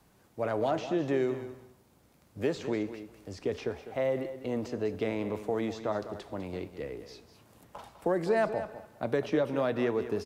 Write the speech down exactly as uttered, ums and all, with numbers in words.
What I want you to do this week is get your head into the game before you start the twenty-eight days. For example, I bet you have no idea what this